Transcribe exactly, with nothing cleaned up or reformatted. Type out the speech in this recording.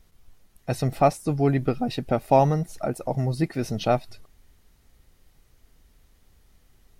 Es umfasst sowohl die Bereiche Performance als auch Musikwissenschaft.